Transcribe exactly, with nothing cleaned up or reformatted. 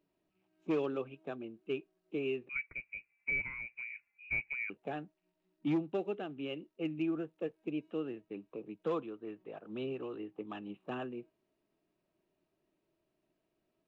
geológicamente es volcán. Y un poco también el libro está escrito desde el territorio, desde Armero, desde Manizales.